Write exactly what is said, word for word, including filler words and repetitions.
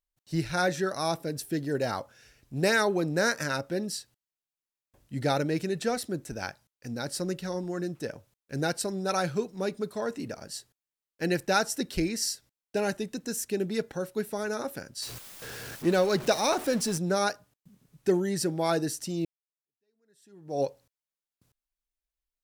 He has your offense figured out. Now, when that happens, you got to make an adjustment to that. And that's something Kellen Moore didn't do. And that's something that I hope Mike McCarthy does. And if that's the case, then I think that this is going to be a perfectly fine offense. You know, like the offense is not the reason why this team, if they win a Super Bowl,